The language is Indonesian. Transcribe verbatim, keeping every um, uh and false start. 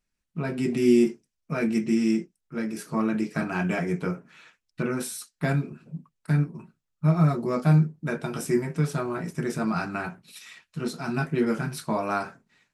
lagi di lagi di lagi sekolah di Kanada gitu. Terus kan kan heeh, gua kan datang ke sini tuh sama istri sama anak. Terus anak juga kan sekolah.